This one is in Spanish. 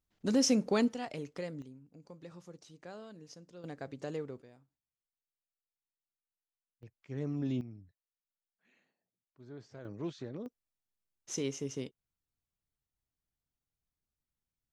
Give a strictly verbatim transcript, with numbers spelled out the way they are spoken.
¿Dónde se encuentra el Kremlin, un complejo fortificado en el centro de una capital europea? El Kremlin, pues debe estar en Rusia, ¿no? Sí, sí, sí.